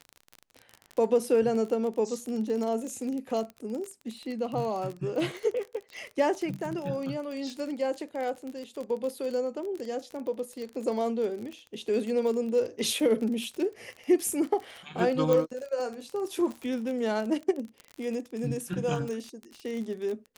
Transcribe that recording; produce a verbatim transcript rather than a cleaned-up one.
Babası ölen adama babasının cenazesini yıkattınız. Bir şey daha vardı. Gerçekten de o oynayan oyuncuların gerçek hayatında işte o babası ölen adamın da gerçekten babası yakın zamanda ölmüş. İşte Özgün Amal'ın da eşi ölmüştü. Hepsine Evet, aynı doğru. rolleri vermişler. Çok güldüm yani. Yönetmenin espri anlayışı şey gibi.